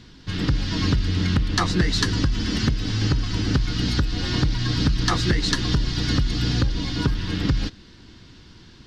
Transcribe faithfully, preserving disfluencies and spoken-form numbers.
House Nation. House Nation.